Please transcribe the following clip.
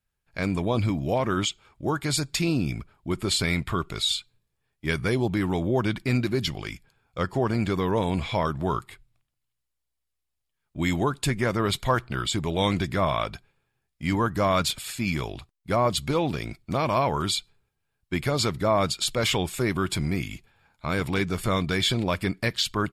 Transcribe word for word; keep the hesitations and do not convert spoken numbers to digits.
and the one who waters work as a team with the same purpose. Yet they will be rewarded individually, according to their own hard work. We work together as partners who belong to God. You are God's field, God's building, not ours. Because of God's special favor to me, I have laid the foundation like an expert